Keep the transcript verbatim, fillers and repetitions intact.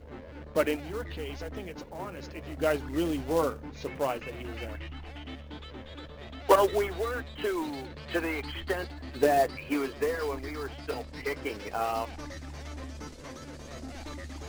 But in your case, I think it's honest if you guys really were surprised that he was there. Well, we weren't to to the extent that he was there when we were still picking. Um,